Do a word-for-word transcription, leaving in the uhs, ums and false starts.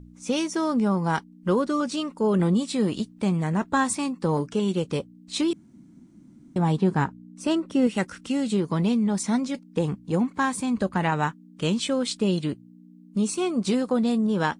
製造業が労働人口の にじゅういってんななパーセント を受け入れて、首位はいるが、せんきゅうひゃくきゅうじゅうごねんの さんじゅってんよんパーセント からは減少している。にせんじゅうごねんには